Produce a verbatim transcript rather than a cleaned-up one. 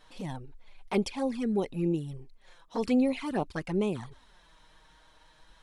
him and tell him what you mean, holding your head up like a man.